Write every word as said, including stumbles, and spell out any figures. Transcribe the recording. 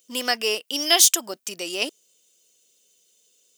ನಿಮಗೆ ಇನ್ನಷ್ಟು ಗೊತ್ತಿದೆಯೇ?